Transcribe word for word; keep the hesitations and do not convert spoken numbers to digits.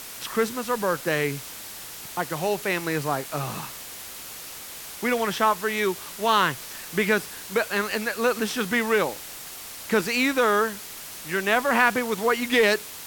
it's Christmas or birthday, like the whole family is like, ugh. We don't want to shop for you. Why? Because, and, and let's just be real. Because either you're never happy with what you get,